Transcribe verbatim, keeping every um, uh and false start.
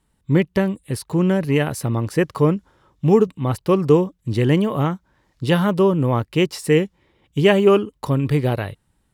ᱢᱤᱫᱴᱟᱝ ᱥᱠᱩᱱᱟᱨ ᱨᱮᱭᱟᱜ ᱥᱟᱢᱟᱝ ᱥᱮᱫ ᱠᱷᱚᱱ ᱢᱩᱲᱩᱫ ᱢᱟᱥᱛᱚᱞ ᱫᱚ ᱡᱮᱞᱮᱧᱚᱜᱼᱟ, ᱡᱟᱦᱟᱸ ᱫᱚ ᱱᱚᱣᱟ ᱠᱮᱪ ᱥᱮ ᱤᱭᱟᱭᱳᱞ ᱠᱷᱚᱱ ᱵᱷᱮᱜᱟᱨᱟᱭ ᱾